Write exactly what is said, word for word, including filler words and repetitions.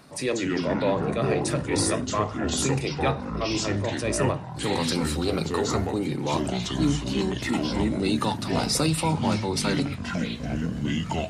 之音粵語廣播，而家係七月十八號星期一，下面係國際新聞。中國政府一名高級官員話，要要脫離美國同埋西方外部勢力。